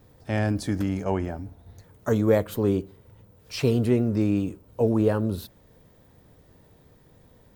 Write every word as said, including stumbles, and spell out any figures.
and to the O E M. Are you actually changing the O E M's